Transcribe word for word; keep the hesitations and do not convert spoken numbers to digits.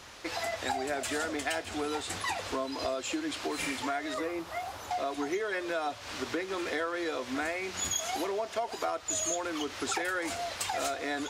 And we have Jeremy Hatch with us from uh, Shooting Sports News Magazine. Uh, we're here in uh, the Bingham area of Maine. What I want to talk about this morning with Passeri uh, and